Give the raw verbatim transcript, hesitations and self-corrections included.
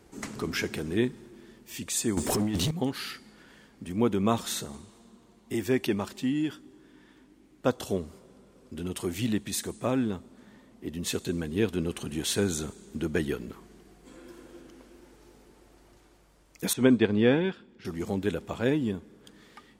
comme chaque année, fixé au premier dimanche du mois de mars, évêque et martyr, patron de notre ville épiscopale et d'une certaine manière de notre diocèse de Bayonne. La semaine dernière, je lui rendais l'appareil